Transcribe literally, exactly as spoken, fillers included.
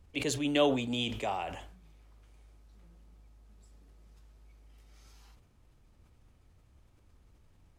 because we know we need God.